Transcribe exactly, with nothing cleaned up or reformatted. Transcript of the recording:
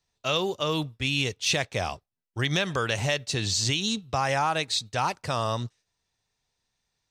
O O B at checkout. Remember to head to z biotics dot com